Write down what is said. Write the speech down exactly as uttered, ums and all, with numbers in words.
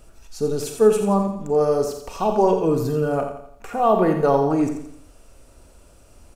So this first one was Pablo Ozuna, probably the least